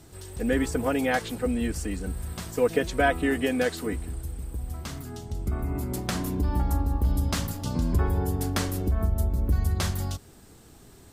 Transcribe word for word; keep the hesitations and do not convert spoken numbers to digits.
and maybe some hunting action from the youth season. So we'll catch you back here again next week.